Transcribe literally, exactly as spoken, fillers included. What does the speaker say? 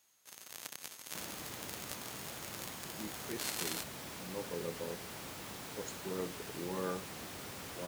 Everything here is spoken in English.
E. Christie, a novel about post-World War